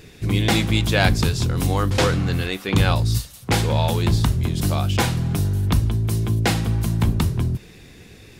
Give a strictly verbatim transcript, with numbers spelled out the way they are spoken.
Community beach access are more important than anything else, so always use caution.